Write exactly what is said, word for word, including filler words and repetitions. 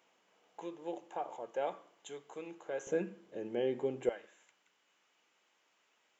Goodwood Park Hotel, Joo Koon Crescent and Marigold Drive